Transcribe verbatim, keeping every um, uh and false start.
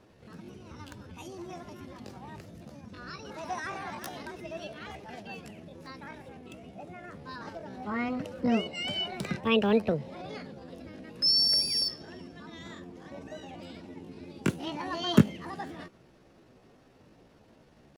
One, two. Point one, two.